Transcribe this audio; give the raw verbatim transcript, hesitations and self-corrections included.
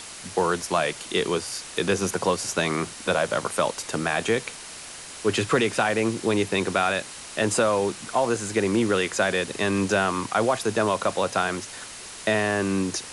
words like it was, this is the closest thing that I've ever felt to magic, which is pretty exciting when you think about it. And so all this is getting me really excited. And um, I watched the demo a couple of times, and